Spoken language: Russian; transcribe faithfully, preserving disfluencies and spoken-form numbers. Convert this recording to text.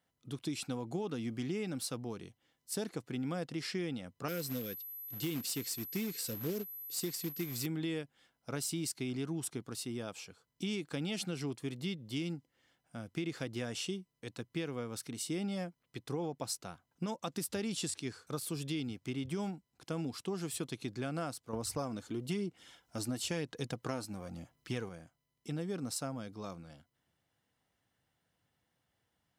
двухтысячного года юбилейном соборе Церковь принимает решение праздновать День всех святых, собор всех святых в земле российской или русской просиявших. И, конечно же, утвердить день переходящий, это первое воскресенье Петрова поста. Но от исторических рассуждений перейдем к тому, что же все-таки для нас, православных людей, означает это празднование. Первое и, наверное, самое главное.